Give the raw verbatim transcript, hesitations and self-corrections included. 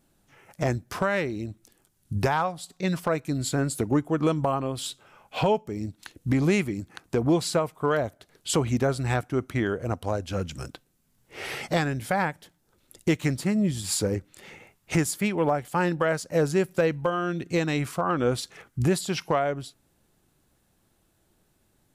and praying, doused in frankincense, the Greek word limbanos, hoping, believing that we'll self-correct so he doesn't have to appear and apply judgment. And in fact, it continues to say, his feet were like fine brass as if they burned in a furnace. This describes